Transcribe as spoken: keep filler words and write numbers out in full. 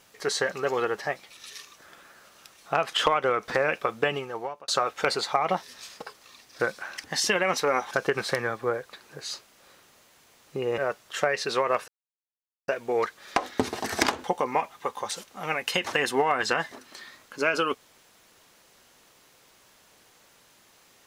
to certain levels of the tank. I've tried to repair it by bending the wiper so it presses harder, but let's see what happens to that. That didn't seem to have worked. This, yeah, uh, traces right off that board. Hook a mop up across it. I'm going to keep these wires though, because those little